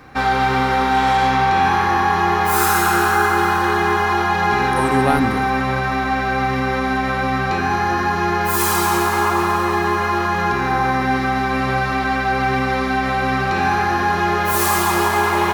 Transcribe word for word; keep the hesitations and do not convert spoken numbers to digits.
Oruando.